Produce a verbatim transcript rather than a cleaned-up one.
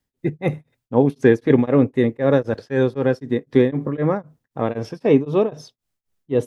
No, ustedes firmaron, tienen que abrazarse dos horas, si tie tienen un problema, abrácense ahí dos horas, y ya